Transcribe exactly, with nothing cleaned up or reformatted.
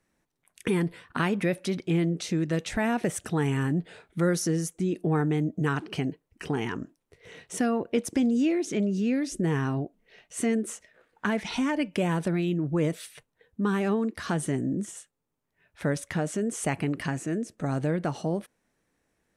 And I drifted into the Travis clan versus the Orman-Notkin clan. So it's been years and years now since I've had a gathering with my own cousins, first cousins, second cousins, brother, the whole